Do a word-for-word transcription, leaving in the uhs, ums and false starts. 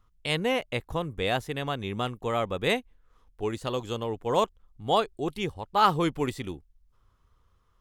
এনে এখন বেয়া চিনেমা নিৰ্মাণ কৰাৰ বাবে পৰিচালকজনৰ ওপৰত মই অতি হতাশ হৈ পৰিছিলোঁ।